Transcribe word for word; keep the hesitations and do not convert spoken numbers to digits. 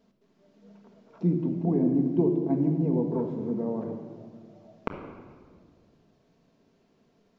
Ты тупой анекдот, а не мне вопросы задавай.